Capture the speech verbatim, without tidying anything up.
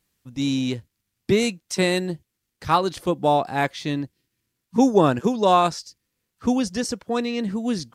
the Big Ten college football action. Who won? Who lost? Who was disappointing and who was